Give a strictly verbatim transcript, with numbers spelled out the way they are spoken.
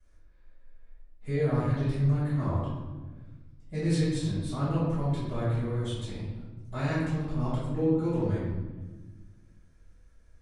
Here I handed him my card. In this instance, I am not prompted by curiosity. I act on the part of Lord Godalming.